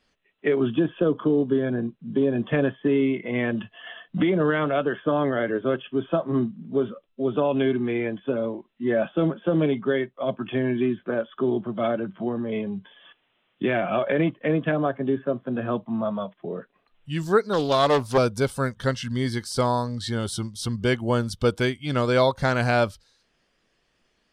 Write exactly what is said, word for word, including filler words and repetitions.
it was just so cool being in being in Tennessee and being around other songwriters, which was something was was all new to me. And so yeah, so so many great opportunities that school provided for me. And yeah, any anytime I can do something to help them, I'm up for it. You've written a lot of uh, different country music songs, you know, some some big ones, but they, you know, they all kind of have